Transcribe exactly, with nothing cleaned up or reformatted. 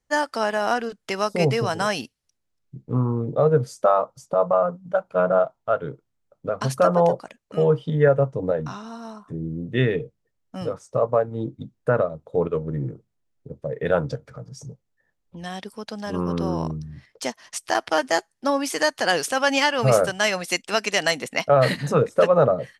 だからあるってわけでそうそうそはない。う。うん、あ、でもスタ、スタバだからある。だからあ、スタ他のバだから。うん。コーヒー屋だとないっあていう意味で、あ、うん。じゃあスタバに行ったらコールドブリュー、やっぱり選んじゃうって感じですね。なるほど、なうるほど。ん。じゃあ、スタバだのお店だったら、スタバにあるお店はい。とないお店ってわけではないんですね。あ、そうです。スタバなら